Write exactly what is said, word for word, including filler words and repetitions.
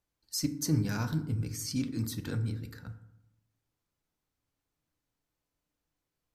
siebzehn Jahren im Exil in Südamerika.